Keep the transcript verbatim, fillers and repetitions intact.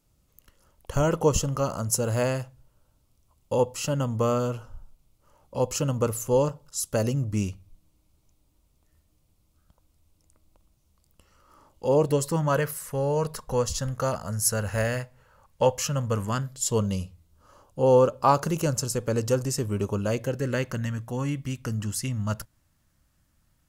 Third question का answer है option number option number four spelling B. और दोस्तों हमारे फोर्थ क्वेश्चन का आंसर है ऑप्शन नंबर वन सोनी। और आखिरी के आंसर से पहले जल्दी से वीडियो को लाइक कर दे। लाइक करने में कोई भी कंजूसी मत